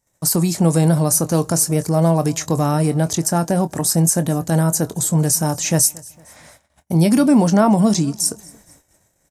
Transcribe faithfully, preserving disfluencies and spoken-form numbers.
Hlasových novin hlasatelka Světlana Lavičková třicátého prvního prosince devatenáct set osmdesát šest. Někdo by možná mohl říct,